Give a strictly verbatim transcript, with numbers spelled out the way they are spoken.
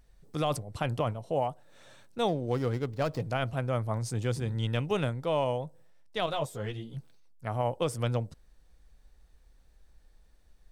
不知道怎么判断的话，那我有一个比较简单的判断方式，就是你能不能够掉到水里，然后二十分钟